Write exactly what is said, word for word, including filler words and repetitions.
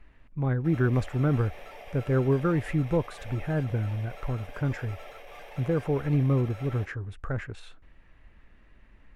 My reader must remember that there were very few books to be had then in that part of the country, and therefore any mode of literature was precious.